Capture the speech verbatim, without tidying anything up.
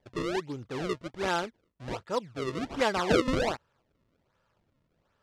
ते गुंतवणुकींतल्यान म्हाका बरीच येणावळ मेळ्ळ्या.